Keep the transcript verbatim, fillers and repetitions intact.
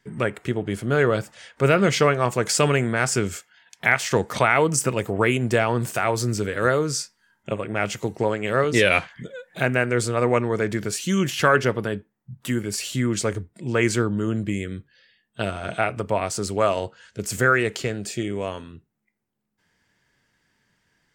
like people be familiar with. But then they're showing off like summoning massive astral clouds that like rain down thousands of arrows of like magical glowing arrows. Yeah. And then there's another one where they do this huge charge up and they do this huge like laser moonbeam uh, at the boss as well. That's very akin to um,